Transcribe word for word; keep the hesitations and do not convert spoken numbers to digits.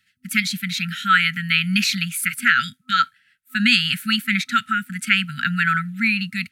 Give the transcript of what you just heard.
potentially finishing higher than they initially set out. But for me, if we finish top half of the table and went on a really good